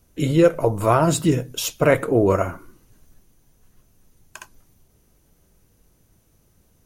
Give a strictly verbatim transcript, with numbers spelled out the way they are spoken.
Ier op woansdei sprekoere.